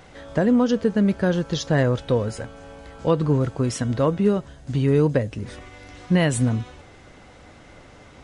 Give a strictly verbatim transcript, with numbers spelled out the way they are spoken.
Da li možete da mi kažete šta je ortoza? Odgovor koji sam dobio bio je ubedljiv. Ne znam.